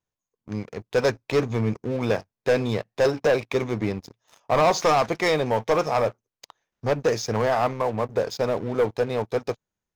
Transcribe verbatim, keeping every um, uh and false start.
م- ابتدى الكيرف من اولى تانية تالتة الكيرف بينزل. انا اصلا على فكره يعني معترض على مبدا الثانويه عامه ومبدا سنه اولى وتانية وتالتة